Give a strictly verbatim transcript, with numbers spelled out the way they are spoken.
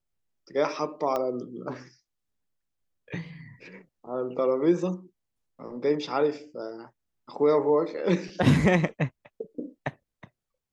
انت جاي حاطه على ال... على الترابيزة. أنا جاي مش عارف آه، أخويا وهو